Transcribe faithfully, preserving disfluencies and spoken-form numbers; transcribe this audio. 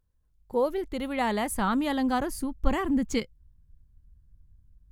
கோவில் திருவிழால சாமி அலங்காரம் சூப்பரா இருந்துச்சு.